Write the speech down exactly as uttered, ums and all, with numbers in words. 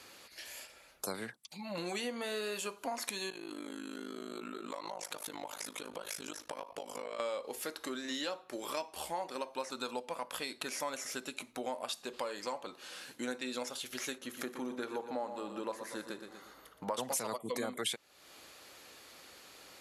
T'as vu? Oui, mais je pense que euh, l'annonce qu'a fait Mark Zuckerberg, c'est juste par rapport euh, au fait que l'I A pourra prendre la place de développeur. Après, quelles sont les sociétés qui pourront acheter, par exemple, une intelligence artificielle qui fait tout le développement de, de la société? Bah, je Donc pense ça que ça va va quand coûter un même. peu cher.